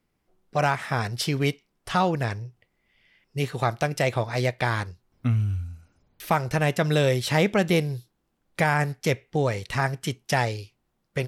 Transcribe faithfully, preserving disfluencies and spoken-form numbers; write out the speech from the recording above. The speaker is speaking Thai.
ประหารชีวิตเท่านั้นนี่คือความตั้งใจของอัยการฝั่งทนายจำเลยใช้ประเด็นการเจ็บป่วยทางจิตใจเป็น